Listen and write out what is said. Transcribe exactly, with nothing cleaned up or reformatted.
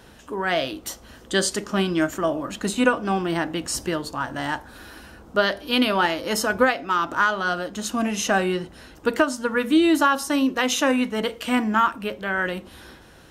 Great, just to clean your floors, because you don't normally have big spills like that. But anyway, it's a great mop. I love it. Just wanted to show you, because the reviews I've seen, they show you that it cannot get dirty.